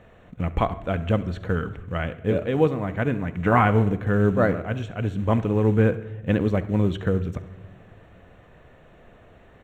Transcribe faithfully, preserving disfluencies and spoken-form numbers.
and I popped, I jumped this curb, right? It, yeah. it wasn't like, I didn't like drive over the curb. Right. I just, I just bumped it a little bit, and it was like one of those curbs that's like,